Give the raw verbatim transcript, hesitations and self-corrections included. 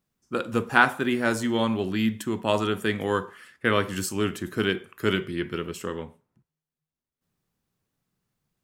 the the path that he has you on will lead to a positive thing, or kind of like you just alluded to, could it could it be a bit of a struggle?